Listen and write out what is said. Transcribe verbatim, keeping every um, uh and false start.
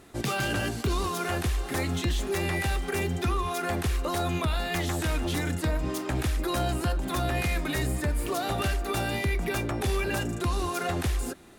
Парадурок, кричишь мне, я придурок, ломаешь все к чертям. Глаза твои блестят, слова твои, как пуля, дура.